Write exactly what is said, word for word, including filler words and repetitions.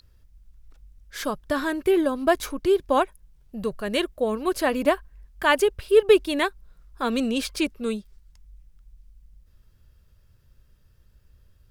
সপ্তাহান্তের লম্বা ছুটির পর দোকানের কর্মচারীরা কাজে ফিরবে কিনা আমি নিশ্চিত নই।